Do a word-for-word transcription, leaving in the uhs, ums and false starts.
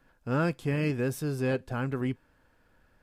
Okay, this is it. Time to re...